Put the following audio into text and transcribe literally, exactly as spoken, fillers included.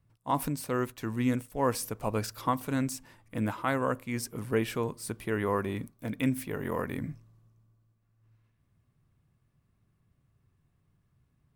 often serve to reinforce the public's confidence in the hierarchies of racial superiority and inferiority.